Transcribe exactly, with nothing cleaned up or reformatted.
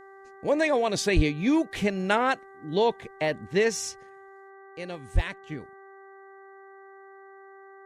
One thing I want to say here, you cannot look at this in a vacuum.